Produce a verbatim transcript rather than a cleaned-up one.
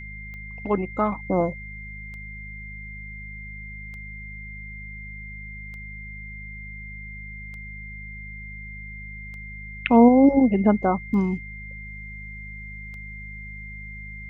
그거니까 어. 어 괜찮다. 음.